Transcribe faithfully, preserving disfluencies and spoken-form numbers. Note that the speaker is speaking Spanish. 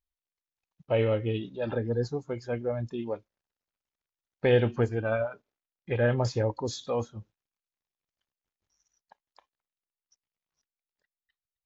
a Ibagué y al regreso fue exactamente igual, pero pues era, era demasiado costoso.